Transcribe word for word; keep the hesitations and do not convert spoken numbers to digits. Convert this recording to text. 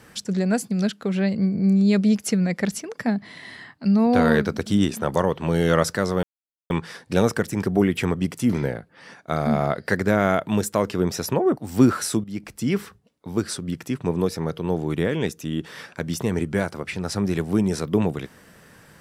что для нас немножко уже не объективная картинка, но... Да, это так и есть, наоборот. Мы рассказываем, для нас картинка более чем объективная. Mm. Когда мы сталкиваемся с новой, в их субъектив... в их субъектив мы вносим эту новую реальность и объясняем: ребята, вообще на самом деле вы не задумывали.